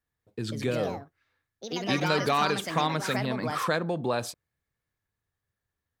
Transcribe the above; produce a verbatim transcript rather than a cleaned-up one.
is, is go. go. Even, Even though God, God is promising him incredible blessing.